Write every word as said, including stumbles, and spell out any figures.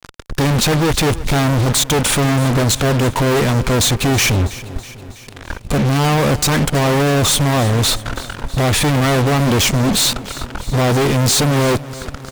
The integrity of Penn had stood firm against obloquy and persecution, but now attacked by royal smiles, by female blandishments, by the insinuating